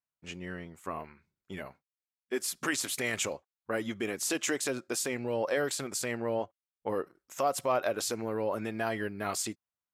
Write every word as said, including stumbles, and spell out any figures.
engineering from, you know, it's pretty substantial, right? You've been at Citrix at the same role, Ericsson at the same role, or ThoughtSpot at a similar role, and then now you're now C-